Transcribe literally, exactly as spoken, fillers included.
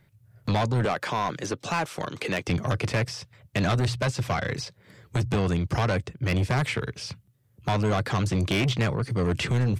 Modlar dot com is a platform connecting architects and other specifiers with building product manufacturers. Modlar dot com's engaged network of over two hundred